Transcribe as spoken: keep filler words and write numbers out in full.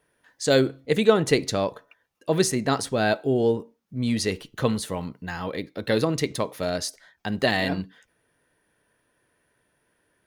So if you go on TikTok, obviously that's where all music comes from now. It, it goes on TikTok first, and then